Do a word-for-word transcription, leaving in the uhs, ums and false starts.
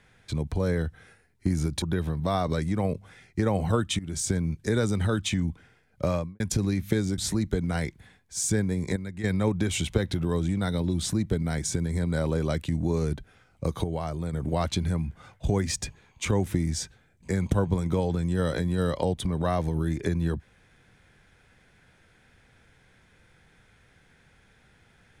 player. He's a different vibe. Like you don't, it don't hurt you to send. It doesn't hurt you uh, mentally, physically, sleep at night sending. And again, no disrespect to DeRozan, you're not gonna lose sleep at night sending him to L A like you would a Kawhi Leonard. Watching him hoist trophies in purple and gold in your in your ultimate rivalry in your